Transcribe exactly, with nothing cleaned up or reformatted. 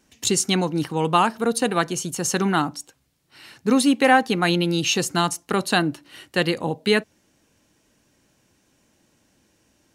při sněmovních volbách v roce dva tisíce sedmnáct. Druzí Piráti mají nyní šestnáct procent, tedy o pět